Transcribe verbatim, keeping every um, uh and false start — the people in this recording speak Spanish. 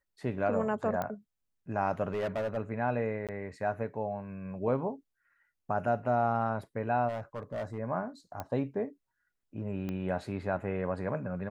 Sí, como claro. una O sea, torta. la tortilla de patata al final eh, se hace con huevo, patatas peladas, cortadas y demás, aceite, y así se hace básicamente. No tiene